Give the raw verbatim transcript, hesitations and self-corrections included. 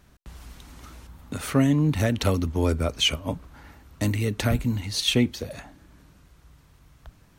A friend had told the boy about the shop, and he had taken his sheep there.